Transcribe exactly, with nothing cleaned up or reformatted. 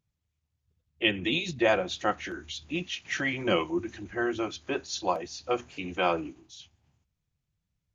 In these data structures, each tree node compares a bit slice of key values.